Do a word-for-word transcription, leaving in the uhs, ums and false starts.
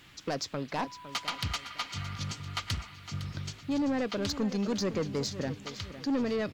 Plats pel cap. I anem ara per als continguts d'aquest vespre. D'una manera